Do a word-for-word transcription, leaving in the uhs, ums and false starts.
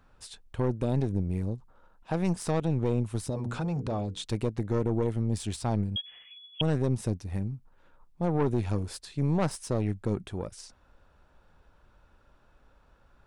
Toward the end of the meal, having sought in vain for some cunning dodge to get the goat away from Mister Simon, one of them said to him, "My worthy host, you must sell your goat to us."